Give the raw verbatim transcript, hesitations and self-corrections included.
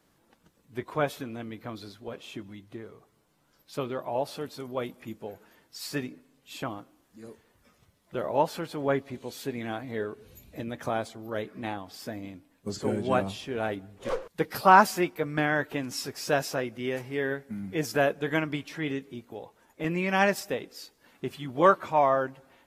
The question then becomes is what should we do? So there are all sorts of white people sitting, Sean, yep. There are all sorts of white people sitting out here in the class right now saying, What's so good, what John? should I do? The classic American success idea here mm. is that they're going to be treated equal. In the United States, if you work hard,